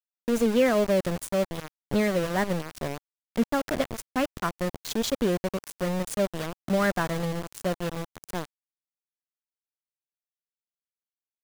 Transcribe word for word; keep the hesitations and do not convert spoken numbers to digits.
He was a year older than Sylvia, nearly eleven years old, and felt that it was quite proper that she should be able to explain to Sylvia more about a name that Sylvia knew herself.